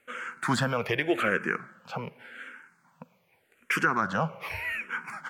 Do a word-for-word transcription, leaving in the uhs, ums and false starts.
두세 명 데리고 가야 돼요. 참 추잡하죠?